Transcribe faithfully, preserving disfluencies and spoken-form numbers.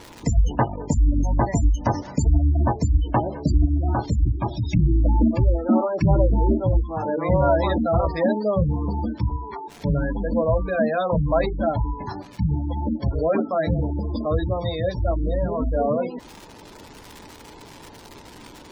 Estaba haciendo con la gente de Colombia allá, los paisas, Wolfa, Saudito Miguel también, Jorge Abel.